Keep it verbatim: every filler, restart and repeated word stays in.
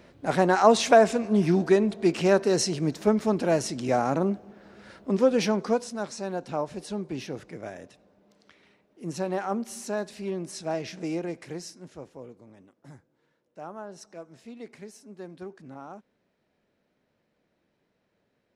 Nach einer ausschweifenden Jugend bekehrte er sich mit fünfunddreißig Jahren und wurde schon kurz nach seiner Taufe zum Bischof geweiht. In seine Amtszeit fielen zwei schwere Christenverfolgungen. Damals gaben viele Christen dem Druck nach,